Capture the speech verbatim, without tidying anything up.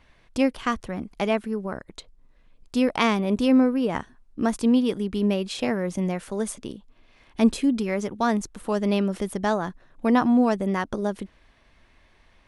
Dear Catherine at every word. Dear Anne and dear Maria must immediately be made sharers in their felicity, and two dears at once before the name of Isabella were not more than that beloved